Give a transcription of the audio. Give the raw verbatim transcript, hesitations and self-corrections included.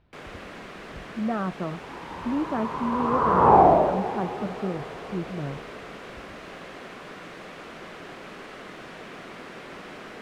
Naddo, nid aeth neb yn dweud am saith o'r gloch hyd yma.